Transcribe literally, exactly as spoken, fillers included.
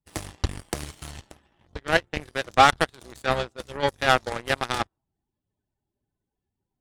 The great things about the bar crushers we sell is that they're all powered by Yamaha